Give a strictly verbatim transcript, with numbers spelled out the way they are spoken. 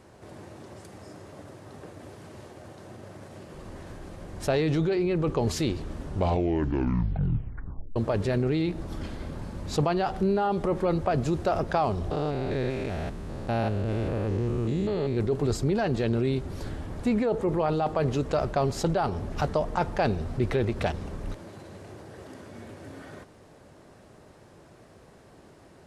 Saya juga ingin berkongsi bahawa dari empat Januari sebanyak enam perpuluhan empat juta akaun. dua puluh sembilan Januari tiga perpuluhan lapan juta akaun sedang atau akan dikreditkan.